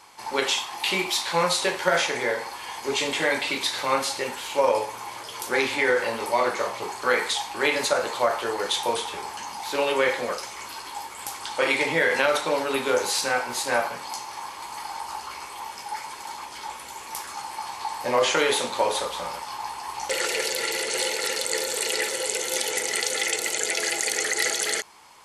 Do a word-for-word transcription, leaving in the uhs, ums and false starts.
which keeps constant pressure here, which in turn keeps constant flow right here, and the water droplet breaks right inside the collector where it's supposed to. It's the only way it can work. But you can hear it. Now it's going really good. It's snapping, snapping. And I'll show you some close-ups on it.